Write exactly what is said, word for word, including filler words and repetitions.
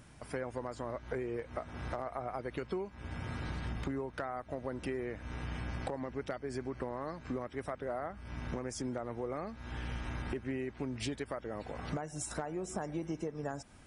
faire une formation et, avec eux tout pour comprendre que comment on peut taper les boutons pour entrer Fatra, moi je suis dans le volant et puis pour nous jeter Fatra encore. Magistrat yo salue détermination